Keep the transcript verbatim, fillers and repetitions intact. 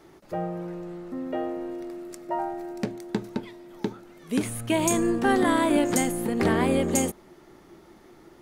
Vi skal hen på legeplassen, legeplassen.